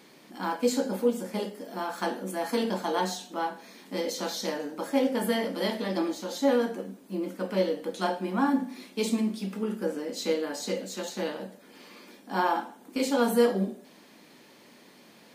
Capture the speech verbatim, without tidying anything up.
הקשר הכפול זה, חלק, זה החלק החלש בשרשרת. בחלק הזה, בדרך כלל גם השרשרת, היא מתקפלת בתלת מימד, יש מין קיפול כזה של השרשרת. הקשר הזה הוא